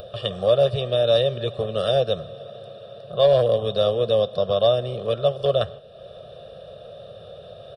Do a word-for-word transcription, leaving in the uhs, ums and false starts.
ولا فيما لا يملك ابن آدم. رواه أبو داود والطبراني واللفظ له.